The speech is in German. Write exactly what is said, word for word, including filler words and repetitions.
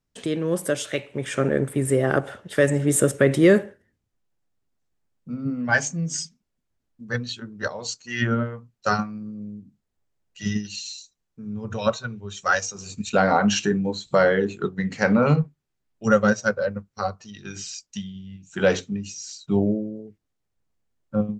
stehen muss, das schreckt mich schon irgendwie sehr ab. Ich weiß nicht, wie ist das bei dir? Hm, Meistens, wenn ich irgendwie ausgehe, dann gehe ich nur dorthin, wo ich weiß, dass ich nicht lange anstehen muss, weil ich irgendwen kenne. Oder weil es halt eine Party ist, die vielleicht nicht so ähm,